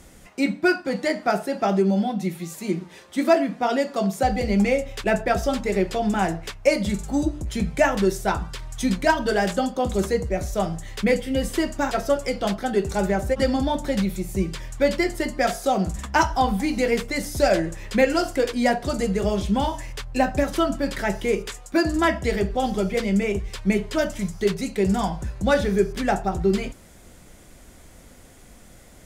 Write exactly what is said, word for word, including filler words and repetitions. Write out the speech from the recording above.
Il peut peut-être passer par des moments difficiles. Tu vas lui parler comme ça, bien-aimé, la personne te répond mal. Et du coup, tu gardes ça. Tu gardes la dent contre cette personne. Mais tu ne sais pas, la personne est en train de traverser des moments très difficiles. Peut-être cette personne a envie de rester seule. Mais lorsqu'il y a trop de dérangements, la personne peut craquer, peut mal te répondre, bien-aimé. Mais toi, tu te dis que non, moi, je ne veux plus la pardonner.